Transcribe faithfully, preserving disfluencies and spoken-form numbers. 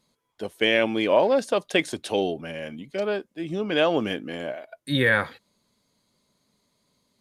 the family, all that stuff takes a toll, man. You gotta the human element, man. Yeah.